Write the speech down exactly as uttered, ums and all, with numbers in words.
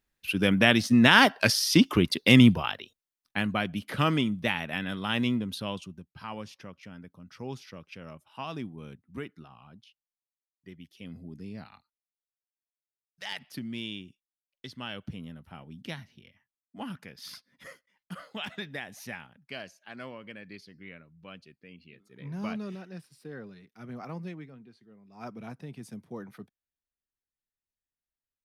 to them. That is not a secret to anybody. And by becoming that and aligning themselves with the power structure and the control structure of Hollywood writ large, they became who they are. That, to me, is my opinion of how we got here. Marcus, why did that sound? Gus, I know we're going to disagree on a bunch of things here today. No, but... no, not necessarily. I mean, I don't think we're going to disagree on a lot, but I think it's important for